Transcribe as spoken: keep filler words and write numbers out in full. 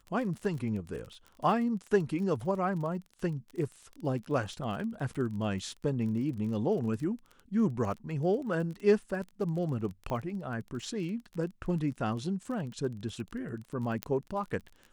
I'm thinking of this. I'm thinking of what I might think if, like last time, after my spending the evening alone with you, you brought me home, and if at the moment of parting I perceived that twenty thousand francs had disappeared from my coat pocket,